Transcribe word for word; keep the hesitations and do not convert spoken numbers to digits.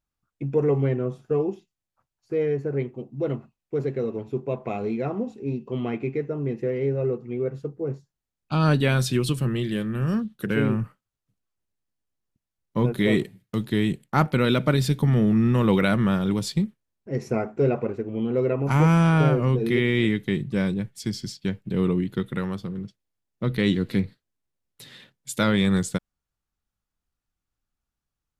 Y por lo menos Rose se, se reenco- bueno, pues se quedó con su papá, digamos, y con Mikey que también se había ido al otro universo, pues Ah, ya, se llevó su familia, ¿no? sí, Creo. Ok, exacto. ok. Ah, pero él aparece como un holograma, algo así. Exacto, él aparece como un holograma pues para Ah, ok, despedirse. ok, ya, ya. Sí, sí, sí, ya, ya lo ubico, creo, más o menos. Ok, ok. Está bien, está